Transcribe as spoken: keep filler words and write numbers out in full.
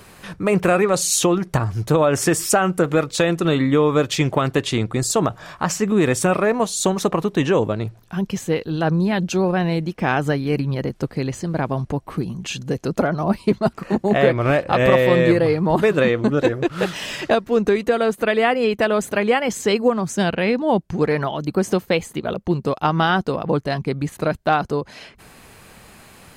mentre arriva soltanto al sessanta per cento negli over cinquantacinque. Insomma, a seguire Sanremo sono soprattutto i giovani. Anche se la mia giovane di casa ieri mi ha detto che le sembrava un po' cringe, detto tra noi, ma comunque eh, ma non è, approfondiremo. Eh, vedremo, vedremo. E appunto, italo-australiani e italo-australiane seguono Sanremo oppure no? Di questo festival appunto amato, a volte anche bistrattato,